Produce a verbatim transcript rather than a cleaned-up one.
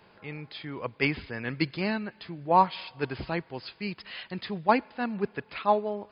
into a basin and began to wash the disciples' feet and to wipe them with the towel